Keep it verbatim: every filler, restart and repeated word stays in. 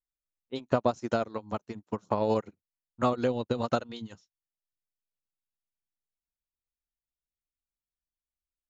Incapacitarlos, Martín, por favor. No hablemos de matar niños.